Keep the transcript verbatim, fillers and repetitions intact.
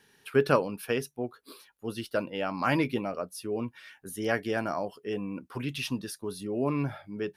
Twitter und Facebook, wo sich dann eher meine Generation sehr gerne auch in politischen Diskussionen mit